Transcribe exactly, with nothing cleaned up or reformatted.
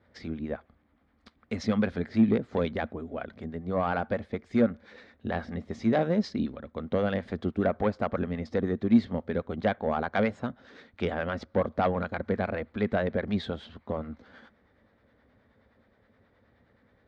flexibilidad. Ese hombre flexible fue Jacques Ellul, que entendió a la perfección las necesidades y, bueno, con toda la infraestructura puesta por el Ministerio de Turismo, pero con Jacques a la cabeza, que además portaba una carpeta repleta de permisos con